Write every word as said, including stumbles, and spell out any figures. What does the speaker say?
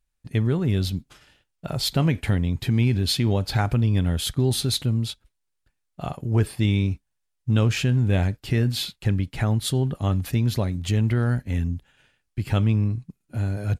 It really is uh, stomach turning to me to see what's happening in our school systems uh, with the notion that kids can be counseled on things like gender and becoming uh,